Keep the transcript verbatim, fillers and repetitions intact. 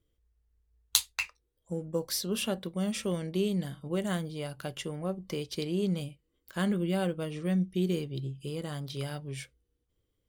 Obubokisi bushatu bw'eshonda ina bw'erangi ya kacungwa butekyeriine kandi buri aha rubaju rw'emipiira ebiri ey'erangi ya bujwa.